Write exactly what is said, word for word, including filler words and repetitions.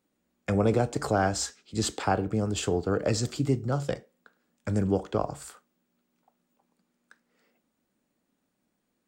And when I got to class, he just patted me on the shoulder as if he did nothing and then walked off.